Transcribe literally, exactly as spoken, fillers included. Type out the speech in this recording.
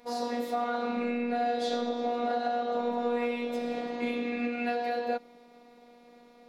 اصرف عنا شر ما قضيت إنك